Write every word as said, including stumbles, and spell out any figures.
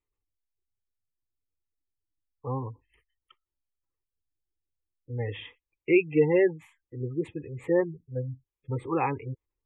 اه ماشي. ايه الجهاز اللي في جسم الانسان من مسؤول عن